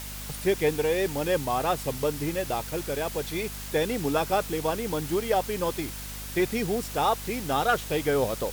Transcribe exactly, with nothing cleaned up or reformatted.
સ્વાસ્થ્ય કેન્દ્રએ મને મારા સંબંધીને દાખલ કર્યા પછી તેની મુલાકાત લેવાની મંજૂરી આપી નહોતી, તેથી હું સ્ટાફથી નારાજ થઈ ગયો હતો.